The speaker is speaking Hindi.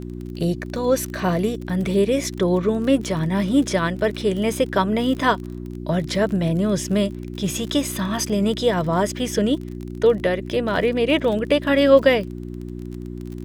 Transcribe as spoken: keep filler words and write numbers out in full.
एक तो उस खाली अंधेरे स्टोर रूम में जाना ही जान पर खेलने से कम नहीं था और जब मैंने उसमें किसी के सांस लेने की आवाज भी सुनी तो डर के मारे मेरे रोंगटे खड़े हो गए।